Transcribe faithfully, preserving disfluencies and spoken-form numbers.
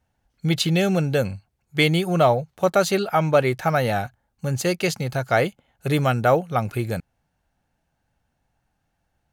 मिथिनो मोन्दों बेनि उनाव फटाशिल आमबारि थानाया मोनसे केसनि थाखाय रिमान्दआव लांफैगोन।